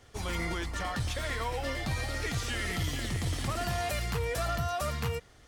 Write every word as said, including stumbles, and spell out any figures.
With Takeo Ishii.